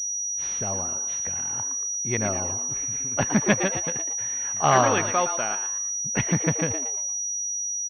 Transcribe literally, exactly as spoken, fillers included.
sellout ska, you know. You know. I really felt that.